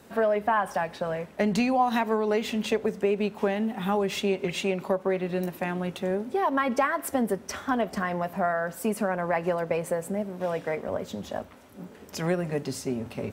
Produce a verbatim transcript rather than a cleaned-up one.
really fast, actually. And do you all have a relationship with baby Quinn? How is she? Is she incorporated in the family too? Yeah, my dad spends a ton of time with her, sees her on a regular basis, and they have a really great relationship. It's really good to see you, Kate.